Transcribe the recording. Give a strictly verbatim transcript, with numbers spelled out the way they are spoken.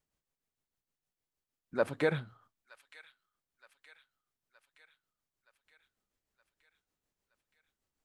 لا فاكرها.